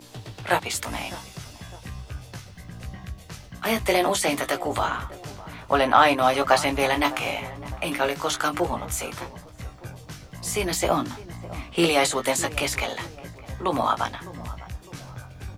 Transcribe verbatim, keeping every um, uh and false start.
rapistuneina. Ajattelen usein tätä kuvaa. Olen ainoa, joka sen vielä näkee, enkä ole koskaan puhunut siitä. Siinä se on, hiljaisuutensa keskellä, lumoavana.